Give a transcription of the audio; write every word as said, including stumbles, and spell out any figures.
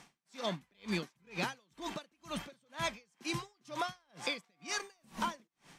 premios, regalos, compartir con los personajes y mucho más. Este viernes al